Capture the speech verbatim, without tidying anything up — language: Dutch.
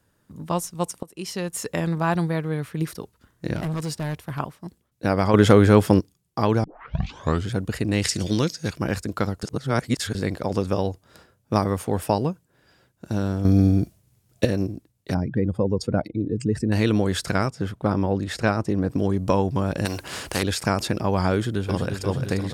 Wat, wat, wat is het en waarom werden we er verliefd op? Ja. En wat is daar het verhaal van? Ja, we houden sowieso van oude horloges uit begin negentienhonderd. Zeg maar echt een karakter. Dat is eigenlijk iets, denk ik, altijd wel waar we voor vallen. Um, en ja, ik weet nog wel dat we daar... Het ligt in een hele mooie straat. Dus we kwamen al die straat in met mooie bomen. En de hele straat zijn oude huizen. Dus we hadden echt wel meteen